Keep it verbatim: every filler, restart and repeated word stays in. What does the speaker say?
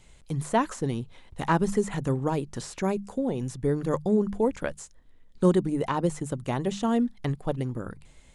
In Saxony, the abbesses had the right to strike coins bearing their own portraits, notably the abbesses of Gandersheim and Quedlinburg.